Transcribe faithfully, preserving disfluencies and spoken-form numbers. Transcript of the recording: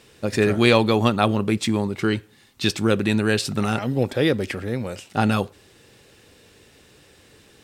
Like I said, right. if we all go hunting, I want to beat you on the tree just to rub it in the rest of the night. I'm going to tell you about your tree with. I know.